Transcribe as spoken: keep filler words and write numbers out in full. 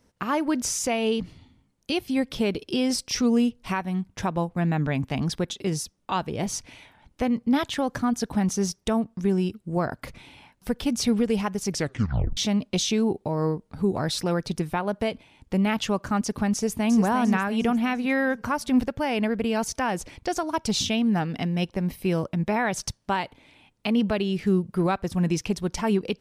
I would say if your kid is truly having trouble remembering things, which is obvious, then natural consequences don't really work. For kids who really have this exertion issue or who are slower to develop it, the natural consequences thing, well, now you don't have your costume for the play and everybody else does, does a lot to shame them and make them feel embarrassed. But anybody who grew up as one of these kids will tell you it